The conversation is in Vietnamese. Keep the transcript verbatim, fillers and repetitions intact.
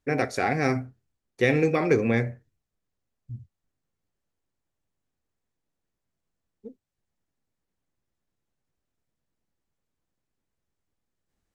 Nó đặc sản ha. Chén nước mắm được không em?